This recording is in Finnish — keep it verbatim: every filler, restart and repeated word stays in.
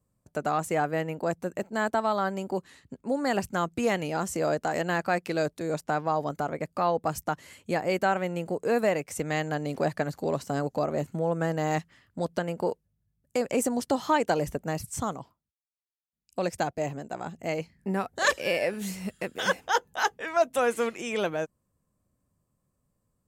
tätä asiaa vielä, niin kuin, että, että nämä tavallaan, niin kuin, mun mielestä nämä on pieniä asioita ja nämä kaikki löytyy jostain vauvan tarvikekaupasta ja ei tarvitse niin kuin överiksi mennä, niin kuin ehkä nyt kuulostaa joku korvi, että mulla menee, mutta niin kuin, ei, ei se musta ole haitallista, että näistä sano. Oliko tämä pehmentävä? Ei. No, e- hyvä toi sun ilme.